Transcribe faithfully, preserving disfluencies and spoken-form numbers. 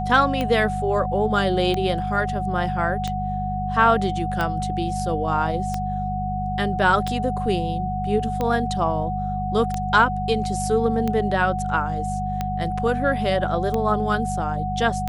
Tell me, therefore, O my lady and heart of my heart, how did you come to be so wise? And Balki the queen, beautiful and tall, looked up into Suleiman bin Daud's eyes, and put her head a little on one side, just